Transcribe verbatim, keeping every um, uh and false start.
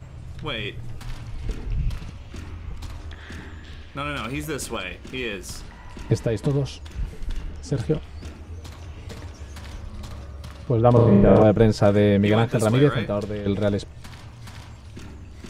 Wait. No, no, no, he's this way. He is. ¿Estáis todos, Sergio? Pues damos la rueda de prensa de Miguel Ángel Ramírez, sentador del Real España.